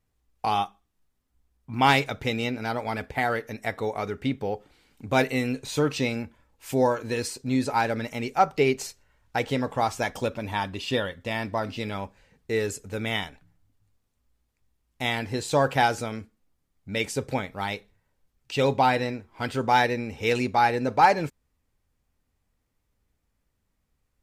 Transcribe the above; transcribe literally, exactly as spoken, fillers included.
uh, my opinion, and I don't want to parrot and echo other people, but in searching for this news item and any updates, I came across that clip and had to share it. Dan Bongino is the man. And his sarcasm makes a point, right? Joe Biden, Hunter Biden, Haley Biden, the Biden